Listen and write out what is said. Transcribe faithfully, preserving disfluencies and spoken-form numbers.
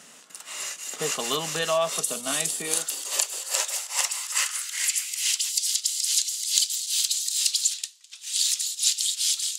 Take a little bit off with the knife here.